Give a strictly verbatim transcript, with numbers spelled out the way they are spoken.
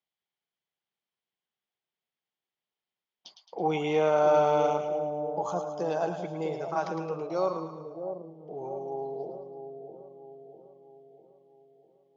و وخدت ألف جنيه دفعت منه الإيجار و